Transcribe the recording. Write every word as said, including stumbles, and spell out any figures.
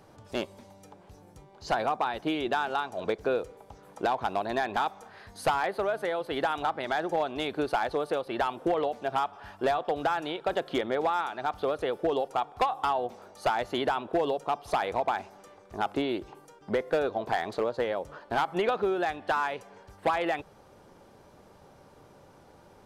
นี่ใส่เข้าไปที่ด้านล่างของเบรกเกอร์แล้วขันน็อตให้แน่นครับสายโซลาร์เซลล์สีดำครับเห็นไหมทุกคนนี่คือสายโซลาร์เซลล์สีดำขั้วลบนะครับแล้วตรงด้านนี้ก็จะเขียนไว้ว่านะครับโซลาร์เซลล์ขั้วลบครับก็เอาสายสีดำขั้วลบครับใส่เข้าไปนะครับที่เบรกเกอร์ของแผงโซลาร์เซลล์นะครับนี่ก็คือแหล่งจ่ายไฟแหล่ง